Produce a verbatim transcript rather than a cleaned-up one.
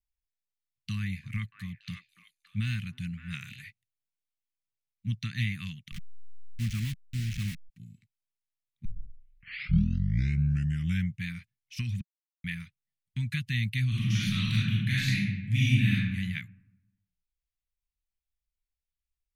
Tai rakkautta määrätön määrä. Mutta ei auta. Kun se loppuu, se loppuu. Lämmin ja lempeä, sohvameä, on käteen kehotuksessa otettu käsi, viileä ja jäykkä.